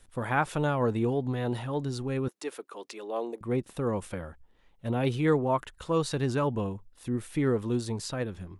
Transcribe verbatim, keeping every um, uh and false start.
For half an hour the old man held his way with difficulty along the great thoroughfare, and I here walked close at his elbow through fear of losing sight of him.